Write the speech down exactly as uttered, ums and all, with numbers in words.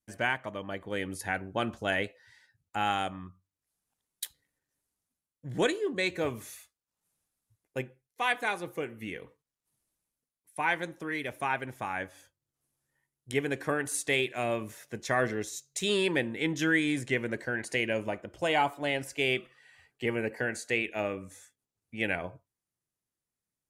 back, although Mike Williams had one play. Um, what do you make of like five thousand foot view? Five and three to five and five, given the current state of the Chargers team and injuries, given the current state of like the playoff landscape, given the current state of, you know,